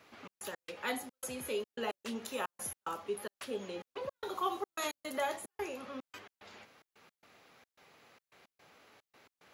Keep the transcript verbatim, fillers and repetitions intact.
sorry. And suppose you say like in can't stop, it's attending. I'm not going to compromise with that, sorry. Mm-hmm.